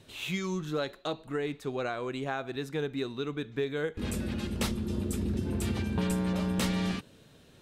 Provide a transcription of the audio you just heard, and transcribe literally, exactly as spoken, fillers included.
huge like upgrade to what I already have. It is gonna be a little bit bigger.